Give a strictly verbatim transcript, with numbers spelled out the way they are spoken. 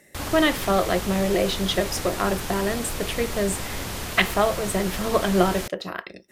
When I felt like my relationships were out of balance, the truth is, I felt resentful a lot of the time.